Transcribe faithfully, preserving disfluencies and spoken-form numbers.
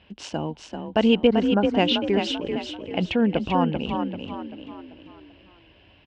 So, but he bit his mustache fiercely and turned upon me.